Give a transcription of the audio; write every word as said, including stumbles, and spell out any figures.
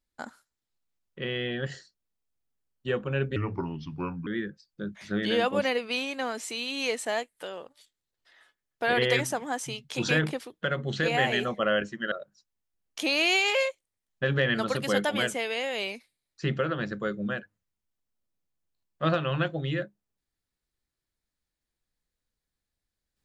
Ah, Eh, yo voy a poner vino, pero no se pueden bebidas. Entonces yo viene iba el a postre. poner vino, sí, exacto. Pero ahorita que Eh, estamos así, ¿qué, qué, puse, qué, fu- pero puse qué hay? veneno para ver si me la das. ¿Qué? El veneno No, se porque eso puede también comer. se bebe. Sí, pero también se puede comer. O sea, no es una comida.